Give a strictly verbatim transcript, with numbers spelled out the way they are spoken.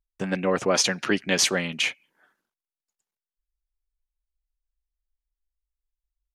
than the northwestern Preakness Range.